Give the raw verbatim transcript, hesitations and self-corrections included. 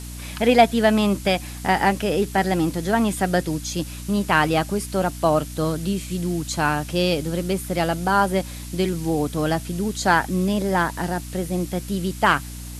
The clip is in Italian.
Relativamente eh, anche il Parlamento, Giovanni Sabatucci, in Italia questo rapporto di fiducia che dovrebbe essere alla base del voto, la fiducia nella rappresentatività